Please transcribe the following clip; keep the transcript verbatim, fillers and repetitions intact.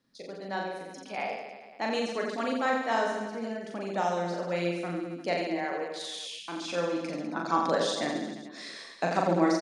with another fifty K. That means we're twenty-five thousand three hundred twenty dollars away from getting there, which I'm sure we can accomplish in a couple more